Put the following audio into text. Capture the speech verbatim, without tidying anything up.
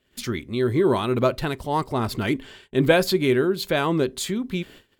Street near Huron at about ten o'clock last night. Investigators found that two people